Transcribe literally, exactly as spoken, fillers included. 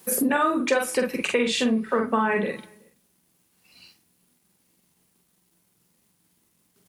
There's no justification provided.